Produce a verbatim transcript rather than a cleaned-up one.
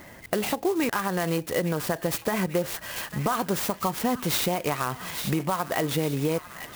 الحكومة أعلنت أنه ستستهدف بعض الثقافات الشائعة ببعض الجاليات